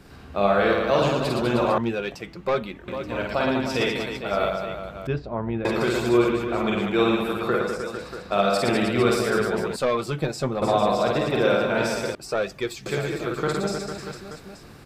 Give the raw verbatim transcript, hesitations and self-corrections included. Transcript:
are eligible to win the army that I take to Bug Eater. And I plan to take uh, this army that Chris Wood, I'm going to be building for Chris. Uh, it's going to be U S Airborne. So I was looking at some of the models. I did get a nice size gift certificate for Christmas.